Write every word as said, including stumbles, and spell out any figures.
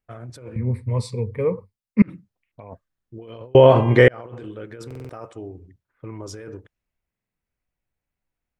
انت غريمه في مصر وكده. اه، وهو قام جاي عرض الجزمة بتاعته في المزاد وكده.